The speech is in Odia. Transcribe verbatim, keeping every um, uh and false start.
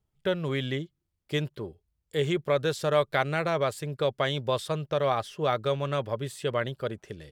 କ୍ୟାପ୍ଟନ୍‌ୱିଲି, କିନ୍ତୁ, ଏହି ପ୍ରଦେଶର କାନାଡାବାସୀଙ୍କ ପାଇଁ ବସନ୍ତର ଆଶୁ ଆଗମନ ଭବିଷ୍ୟବାଣୀ କରିଥିଲେ ।